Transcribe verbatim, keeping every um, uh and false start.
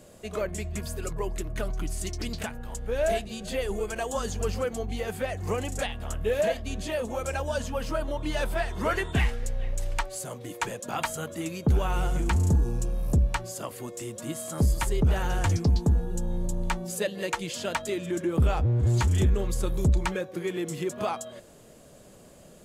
They got big lips, still a broken concrete, sipping cock. Hey D J, whoever that was, you was jouer mon B F F, run it back. Hey D J, whoever that was, you was jouer mon B F F, run it back. Sans bif pep sans territoire, sans faute descend sous ses dalles. Celle-là qui chantait le de rap, je les nomme sans doute ou mettre les hip-hop.